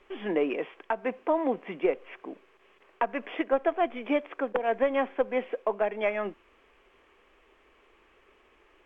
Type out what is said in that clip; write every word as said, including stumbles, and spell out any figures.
Ważne jest, aby pomóc dziecku, aby przygotować dziecko do radzenia sobie z ogarniającym